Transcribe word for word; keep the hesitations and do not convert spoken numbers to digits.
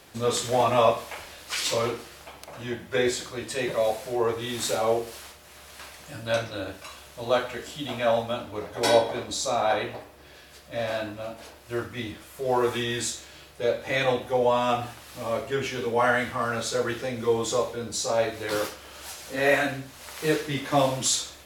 this one up. So you basically take all four of these out, and then the electric heating element would go up inside, and uh, there'd be four of these. That panel would go on, uh, gives you the wiring harness, everything goes up inside there, and it becomes